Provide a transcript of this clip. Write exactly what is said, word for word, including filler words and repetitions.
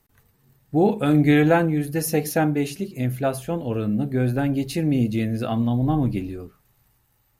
Bu öngörülen yüzde seksen beşlik enflasyon oranını gözden geçirmeyeceğiniz anlamına mı geliyor?